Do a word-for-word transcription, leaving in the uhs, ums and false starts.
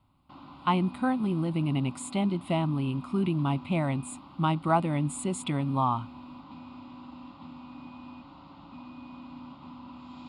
I am currently living in an extended family including my parents, my brother and sister-in-law.